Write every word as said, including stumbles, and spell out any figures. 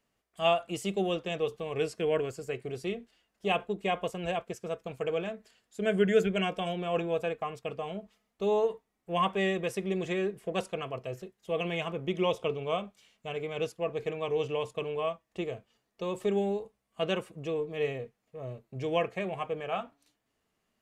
आ, इसी को बोलते हैं दोस्तों रिस्क रिवॉर्ड वर्सेस एक्यूरेसी, कि आपको क्या पसंद है, आप किसके साथ कंफर्टेबल है। सो मैं वीडियोस भी बनाता हूँ, मैं और भी बहुत सारे काम करता हूँ, तो वहाँ पे बेसिकली मुझे फोकस करना पड़ता है। सो अगर मैं यहाँ पे बिग लॉस कर दूंगा, यानी कि मैं रिस्क रिवॉर्ड पे खेलूंगा, रोज लॉस करूँगा, ठीक है, तो फिर वो अदर जो मेरे जो वर्क है वहाँ पे मेरा